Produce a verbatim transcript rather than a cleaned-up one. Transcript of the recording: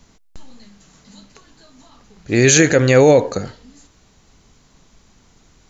привяжи ко мне okko